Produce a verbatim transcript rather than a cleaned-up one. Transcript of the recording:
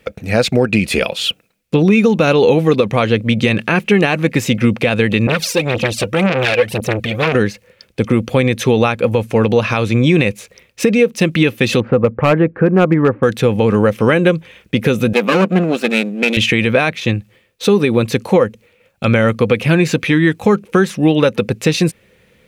has more details. The legal battle over the project began after an advocacy group gathered enough signatures to bring the matter to Tempe voters. The group pointed to a lack of affordable housing units. City of Tempe officials said the project could not be referred to a voter referendum because the development was an administrative action, so they went to court. A Maricopa County Superior Court first ruled that the petitions